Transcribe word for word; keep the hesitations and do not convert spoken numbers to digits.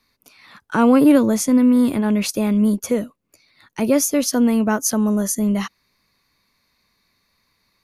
I want you to listen to me and understand me too. I guess there's something about someone listening to